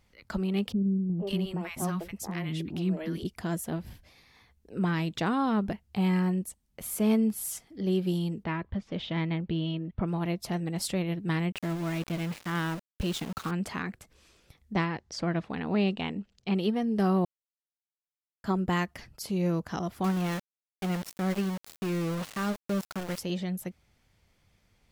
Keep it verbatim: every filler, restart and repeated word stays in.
Communicating myself in Spanish became really because of my job. And since leaving that position and being promoted to administrative manager where I didn't have patient contact, that sort of went away again. And even though I come back to California and I'm starting to have those conversations, like